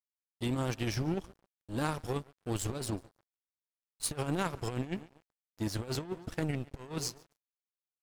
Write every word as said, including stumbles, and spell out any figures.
l'image du jour, l'arbre aux oiseaux. Sur un arbre nu, des oiseaux prennent une pause